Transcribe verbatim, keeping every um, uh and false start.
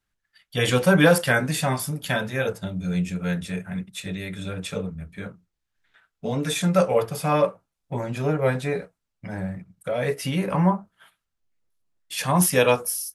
Ya Jota biraz kendi şansını kendi yaratan bir oyuncu bence. Hani içeriye güzel çalım yapıyor. Onun dışında orta saha oyuncuları bence e, gayet iyi ama şans yarat